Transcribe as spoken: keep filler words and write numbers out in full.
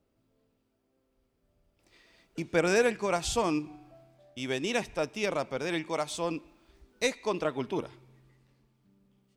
Y perder el corazón y venir a esta tierra a perder el corazón es contracultura.